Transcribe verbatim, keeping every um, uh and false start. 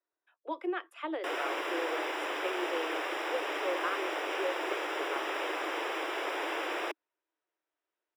What can that tell us about Europe's changing cultural and geopolitical landscape?